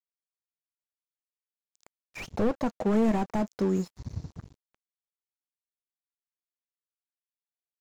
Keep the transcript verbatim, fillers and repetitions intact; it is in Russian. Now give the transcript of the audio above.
Что такое рататуй?